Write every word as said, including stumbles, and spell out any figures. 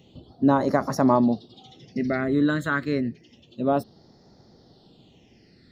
na ikakasama mo. Diba? Yun lang sa akin. Diba?